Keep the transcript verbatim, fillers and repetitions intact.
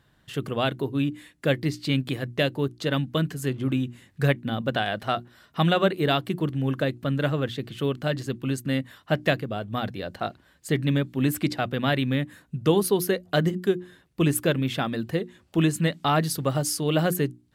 शुक्रवार को हुई कर्टिस चेंग की हत्या को चरमपंथ से जुड़ी घटना बताया था। हमलावर इराकी कुर्द मूल का एक पंद्रह वर्षीय किशोर था जिसे पुलिस ने हत्या के बाद मार दिया था। सिडनी में पुलिस की छापेमारी में दो सौ से अधिक पुलिसकर्मी शामिल थे। पुलिस ने आज सुबह सोलह से